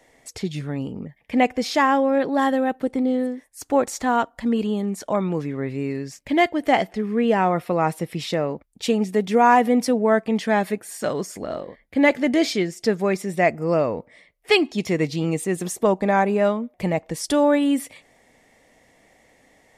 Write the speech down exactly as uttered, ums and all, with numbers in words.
to dream. Connect the shower, lather up with the news, sports talk, comedians, or movie reviews. Connect with that three-hour philosophy show. Change the drive into work and traffic so slow. Connect the dishes to voices that glow. Thank you to the geniuses of spoken audio. Connect the stories.